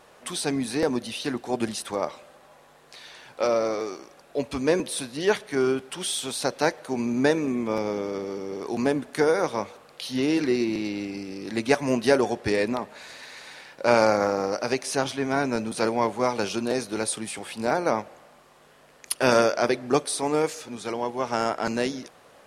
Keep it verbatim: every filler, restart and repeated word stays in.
tout s'amuser à modifier le cours de l'histoire. Euh, on peut même se dire que tous s'attaquent au même, euh, au même cœur qui est les, les guerres mondiales européennes. Euh, avec Serge Lehmann, nous allons avoir la genèse de la solution finale. Euh, avec Bloc cent neuf, nous allons avoir un, un,